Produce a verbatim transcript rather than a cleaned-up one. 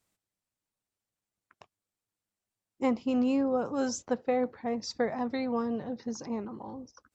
And he knew what was the fair price for every one of his animals.